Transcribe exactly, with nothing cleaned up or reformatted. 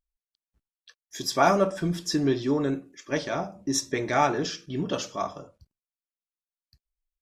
Für zweihundertfünfzehn Millionen Sprecher ist Bengalisch die Muttersprache.